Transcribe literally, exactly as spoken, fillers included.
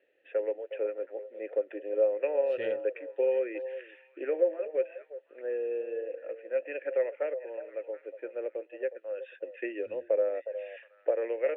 se habló mucho de mi, mi continuidad o no sí. en el equipo y, y luego, bueno, pues eh, al final tienes que trabajar con la concepción de la plantilla, que no es sencillo, ¿no? Para, para lograr